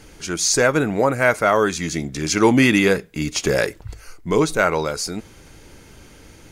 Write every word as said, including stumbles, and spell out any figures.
of seven and one half hours using digital media each day. Most adolescents